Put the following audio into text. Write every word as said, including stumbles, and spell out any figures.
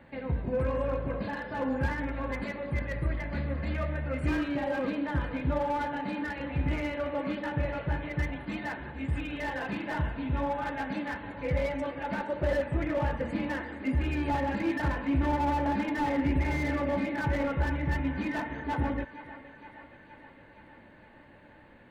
Boro boro por plata, uranio, no dejemos que destruyan nuestros ríos, nuestros ríos. Sí a la vida, y no a la mina, el dinero domina, pero también aniquila. Y sí a la vida, y no a la mina, queremos trabajo, pero el suyo asesina. Y sí a la vida, y no a la mina, el dinero domina, pero también aniquila. La